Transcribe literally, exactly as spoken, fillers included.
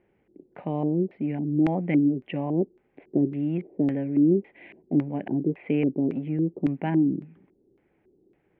because you are more than your job, studies, salaries, and what others say about you combined.